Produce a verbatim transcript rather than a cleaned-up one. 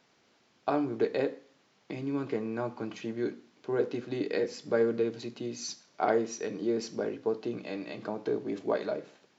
armed with the App anyone can now contribute proactively as biodiversity's eyes and ears by reporting an encounter with wildlife